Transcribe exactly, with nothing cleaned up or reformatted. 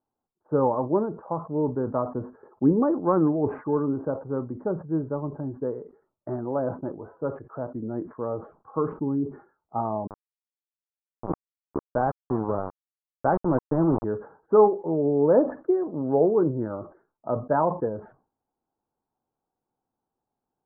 So I want to talk a little bit about this. We might run a little short on this episode because it is Valentine's Day, and last night was such a crappy night for us personally. Um, back to uh, back to my family here. So let's get rolling here about this.